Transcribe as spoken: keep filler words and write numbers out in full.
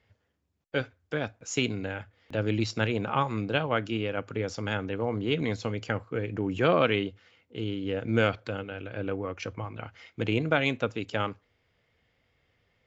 öppet sinne där vi lyssnar in andra och agerar på det som händer i vår omgivning, som vi kanske då gör i, i möten eller, eller workshop med andra. Men det innebär inte att vi kan